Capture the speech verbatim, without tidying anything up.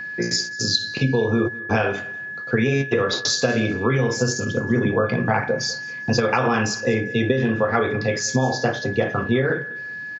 is people who have created or studied real systems that really work in practice. And so it outlines a, a vision for how we can take small steps to get from here